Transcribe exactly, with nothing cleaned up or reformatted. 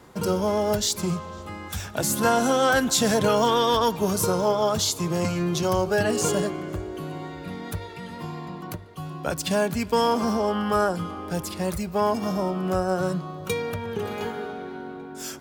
داشتی اصلا چرا گذاشتی به اینجا برسه؟ بد کردی با من، بد کردی با من.